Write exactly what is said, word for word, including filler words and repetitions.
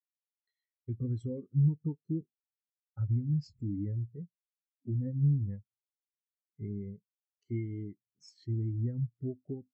El profesor notó que había un estudiante, una niña, eh, que se veía un poco